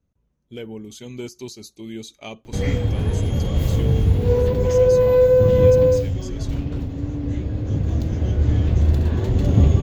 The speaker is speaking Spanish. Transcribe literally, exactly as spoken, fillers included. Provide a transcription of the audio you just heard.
La evolución de estos estudios ha posibilitado su expansión, profundización y especialización.